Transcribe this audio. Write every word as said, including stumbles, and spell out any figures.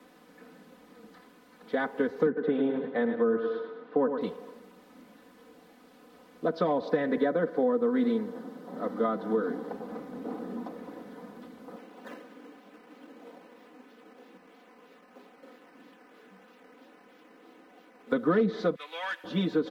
chapter thirteen and verse fourteen. Let's all stand together for the reading of God's Word. The grace of the Lord Jesus